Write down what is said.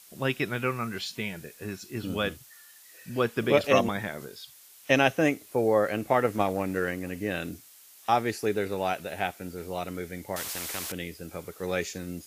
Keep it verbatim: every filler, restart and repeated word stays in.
like it and I don't understand it. Is is mm-hmm. what what the biggest well, and, problem I have is. And I think for and part of my wondering, and again, obviously there's a lot that happens. There's a lot of moving parts in companies and public relations